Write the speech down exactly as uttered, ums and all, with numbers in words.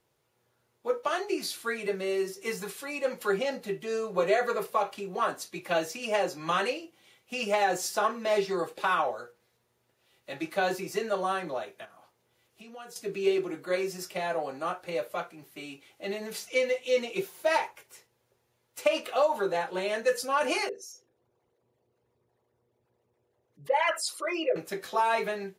What Bundy's freedom is, is the freedom for him to do whatever the fuck he wants because he has money, he has some measure of power, and because he's in the limelight now. He wants to be able to graze his cattle and not pay a fucking fee, and in, in, in effect, take over that land that's not his. That's freedom to Cliven